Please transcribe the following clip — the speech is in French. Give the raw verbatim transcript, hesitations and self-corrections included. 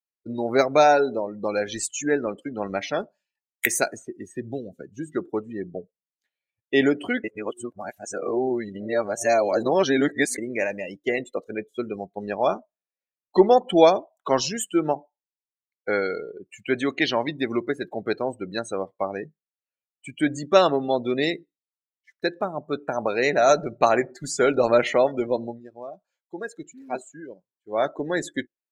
non-verbal, dans, dans la gestuelle, dans le truc, dans le machin. Et ça, c'est, et c'est bon, en fait. Juste le produit est bon. Et le truc, face à oh, il énerve, face à non, j'ai le wrestling à l'américaine, tu t'entraînais tout seul devant ton miroir. Comment toi, quand justement, euh, tu te dis, ok, j'ai envie de développer cette compétence de bien savoir parler, tu te dis pas à un moment donné, je suis peut-être pas un peu timbré là, de parler tout seul dans ma chambre devant mon miroir. Comment est-ce que tu te rassures, tu vois? Comment est-ce que